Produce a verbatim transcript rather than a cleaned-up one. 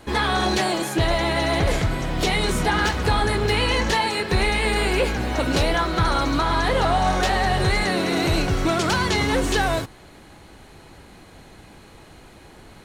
Not listening. Can you stop calling me baby? I've made up my mind already. We're running in circles.